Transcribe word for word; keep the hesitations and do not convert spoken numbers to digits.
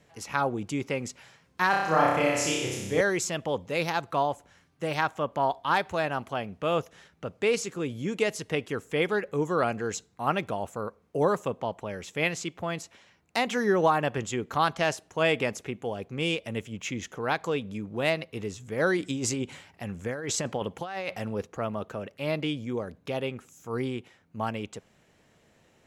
is how we do things at Thrive Fantasy. It's very simple. They have golf, they have football. I plan on playing both, but basically you get to pick your favorite over-unders on a golfer or a football player's fantasy points, enter your lineup into a contest, play against people like me, and if you choose correctly, you win. It is very easy and very simple to play, and with promo code Andy, you are getting free money to